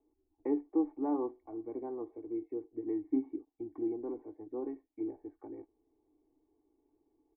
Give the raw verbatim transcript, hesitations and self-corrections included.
Estos lados albergan los servicios del edificio, incluyendo los ascensores y las escaleras.